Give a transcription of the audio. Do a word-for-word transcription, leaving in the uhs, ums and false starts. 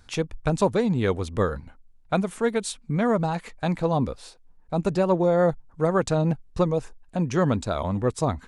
ship Pennsylvania was burned, and the frigates Merrimac and Columbus, and the Delaware, Raritan, Plymouth, and Germantown were sunk.